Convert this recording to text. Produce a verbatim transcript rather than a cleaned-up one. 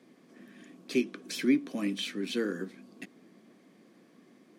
Keep three points reserve